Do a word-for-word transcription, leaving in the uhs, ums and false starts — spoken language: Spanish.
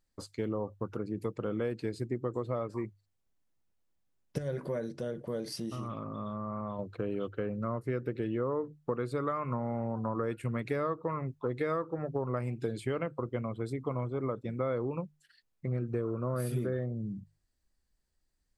que los postrecitos tres leches, ese tipo de cosas así. Tal cual, tal cual, sí, sí. Ah, ok, ok. No, fíjate que yo por ese lado no, no lo he hecho. Me he quedado con, he quedado como con las intenciones, porque no sé si conoces la tienda de Uno. En el de Uno Sí. venden,